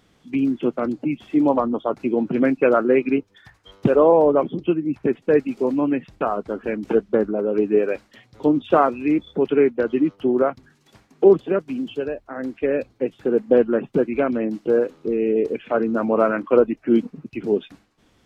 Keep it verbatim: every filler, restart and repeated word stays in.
vinto tantissimo, vanno fatti i complimenti ad Allegri, però dal punto di vista estetico non è stata sempre bella da vedere. Con Sarri potrebbe addirittura, oltre a vincere, anche essere bella esteticamente e, e far innamorare ancora di più i tifosi.